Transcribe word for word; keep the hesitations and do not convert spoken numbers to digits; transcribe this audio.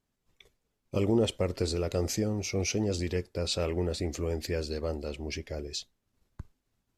Algunas partes de la canción son señas directas a algunas influencias de bandas musicales.